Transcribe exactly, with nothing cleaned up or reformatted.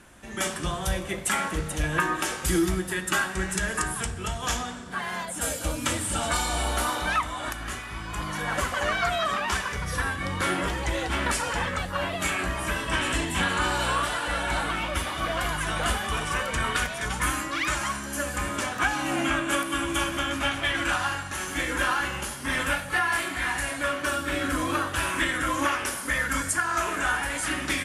มาคอยแค่เธอเธอดูเธอทางว่าเธอจะสุดร้อนแต่เธอต้องไม่สอนฉันเอง